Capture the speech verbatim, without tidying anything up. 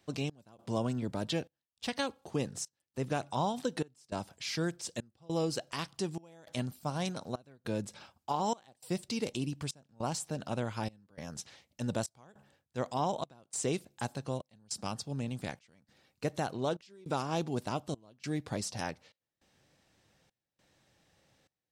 game without blowing your budget? Check out Quince. They've got all the good stuff, shirts and polos, activewear, and fine leather goods, all at fifty to eighty percent less than other high-end brands. And the best part? They're all about safe, ethical, and responsible manufacturing. Get that luxury vibe without the luxury price tag.